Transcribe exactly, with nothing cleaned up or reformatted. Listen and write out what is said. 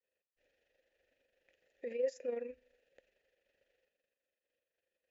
Вес норм.